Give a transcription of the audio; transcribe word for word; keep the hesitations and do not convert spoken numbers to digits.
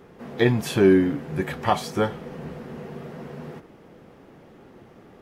into the capacitor.